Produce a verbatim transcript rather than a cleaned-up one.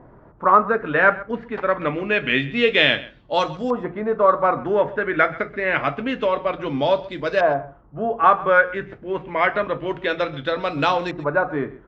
Forensic lab उसकी तरफ नमूने भेज दिए गए हैं और वो यकीनी तौर पर दो हफ्ते भी लग सकते हैं। हतमी तौर पर जो मौत की वजह है वो अब इस पोस्टमार्टम रिपोर्ट के अंदर डिटरमिन ना होने की वजह से